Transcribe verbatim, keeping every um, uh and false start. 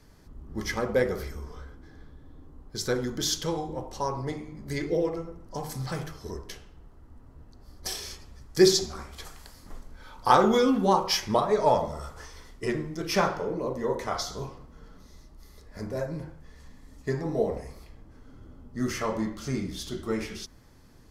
which I beg of you, is that you bestow upon me the order of knighthood. This night, I will watch my honor in the chapel of your castle, and then, in the morning, you shall be pleased to graciously